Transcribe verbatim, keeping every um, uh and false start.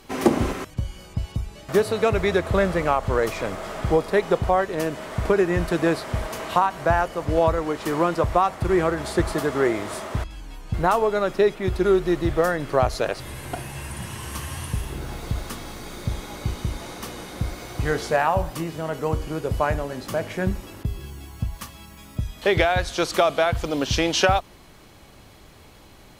This is going to be the cleansing operation. We'll take the part and put it into this hot bath of water, which it runs about three hundred sixty degrees. Now we're going to take you through the deburring process. Here's Sal. He's going to go through the final inspection. Hey guys, just got back from the machine shop.